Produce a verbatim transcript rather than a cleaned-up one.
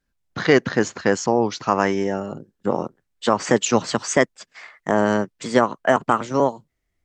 très très stressant où je travaillais euh, genre, genre sept jours sur sept, euh, plusieurs heures par jour.